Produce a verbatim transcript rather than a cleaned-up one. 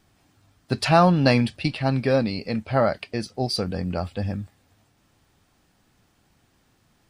The town named Pekan Gurney in Perak is also named after him.